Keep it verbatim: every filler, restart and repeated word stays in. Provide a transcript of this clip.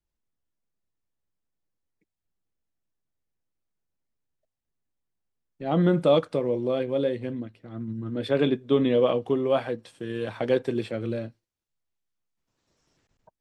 يا عم انت اكتر والله، ولا يهمك يا عم. مشاغل الدنيا بقى، وكل واحد في حاجات اللي شغلاه.